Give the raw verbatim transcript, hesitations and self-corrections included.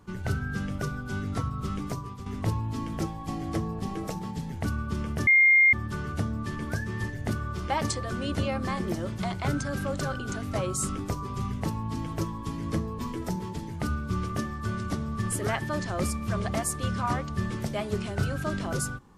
Back to the media menu and enter photo interface. Select photos from the S D card, then you can view photos